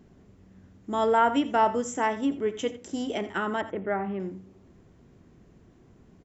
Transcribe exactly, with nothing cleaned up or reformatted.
Maulavi Babu Sahib, Richard Key and Ahmad Ibrahim.